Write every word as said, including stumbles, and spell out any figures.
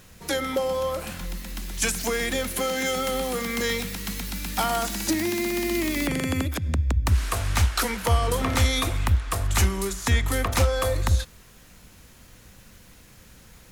More, just waiting for you and me. I see. Come follow me to a secret place.